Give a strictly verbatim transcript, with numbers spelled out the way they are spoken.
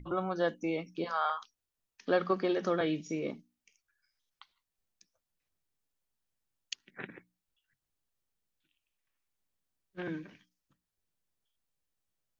Problem हो जाती है कि हाँ, लड़कों के लिए थोड़ा इजी है। हम्म।